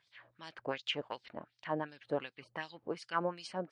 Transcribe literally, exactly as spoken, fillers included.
მათ გვერდში ყოფნა, თანამებრძოლების დაღუპვის გამო მის ამ